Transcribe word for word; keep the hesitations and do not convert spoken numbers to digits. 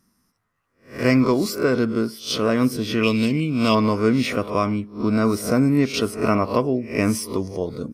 Kręgouste ryby strzelające zielonymi, neonowymi światłami płynęły sennie przez granatową, gęstą wodę.